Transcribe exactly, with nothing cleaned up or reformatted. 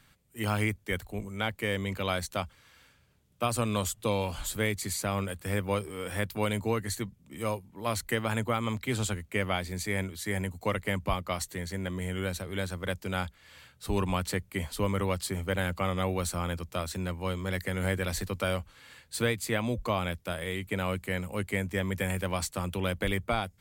ihan hitti, että kun näkee minkälaista tasonnostoa Sveitsissä on, että he voi, he voi niin kuin oikeasti jo laskea vähän niin kuin M M-kisossakin keväisin siihen, siihen niin kuin korkeampaan kastiin, sinne mihin yleensä, yleensä vedetty nämä suurmaat, Tsekki, Suomi, Ruotsi, Venäjä, Kanada, U S A, niin tota, sinne voi melkein nyt heitellä sit tota jo Sveitsiä mukaan, että ei ikinä oikein, oikein tiedä, miten heitä vastaan tulee peli päät.